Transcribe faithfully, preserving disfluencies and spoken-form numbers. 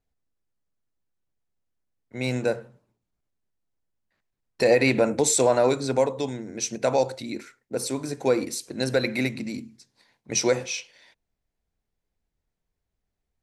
مين ده؟ تقريبا. بص، هو انا ويجز برضو م- مش متابعه كتير، بس ويجز كويس بالنسبة للجيل الجديد، مش وحش.